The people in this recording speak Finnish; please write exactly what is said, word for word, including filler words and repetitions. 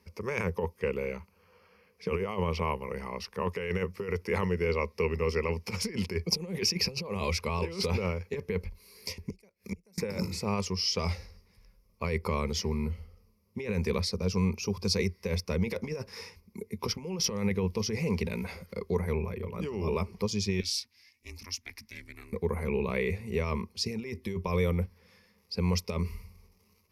että mehän kokeilee ja se oli aivan saamari hauska. Okei, ne pyöritti ihan miten sattuu minua siellä, mutta silti. Se on oikein, siksi se on hauska alussa. Just näin. Jep, jep. Mikä, mitä se saa sussa aikaan sun mielentilassa tai sun suhteessa ittees tai mikä, mitä, koska mulle se on ainakin ollut tosi henkinen urheilulaji jollain Juu. tavalla. Tosi siis introspektiivinen urheilulaji ja siihen liittyy paljon semmoista